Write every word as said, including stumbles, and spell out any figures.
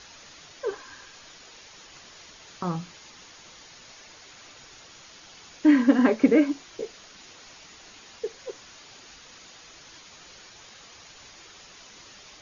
어. 아, 그래?